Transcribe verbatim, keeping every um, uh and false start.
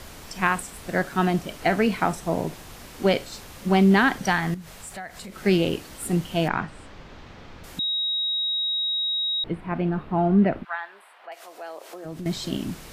tasks that are common to every household, which, when not done, start to create some chaos. Is having a home that runs like a well-oiled machine.